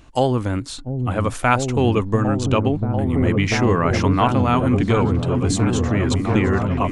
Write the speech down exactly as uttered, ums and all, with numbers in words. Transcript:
All events, I have a fast hold of Bernard's double, and you may be sure I shall not allow him to go until this mystery is cleared up.